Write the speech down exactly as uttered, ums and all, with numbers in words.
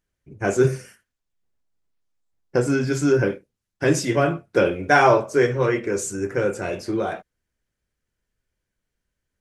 他是他是就是很很喜欢等到最后一个时刻才出来。